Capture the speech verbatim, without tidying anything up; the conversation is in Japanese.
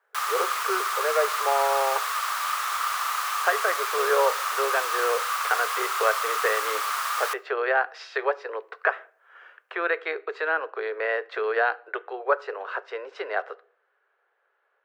よろしくお願いします。はい、最後数曜動画中かなちわしみせにパテ中やしちがつのとか旧暦うちなのくゆめ中やろくがつのはちにちにあた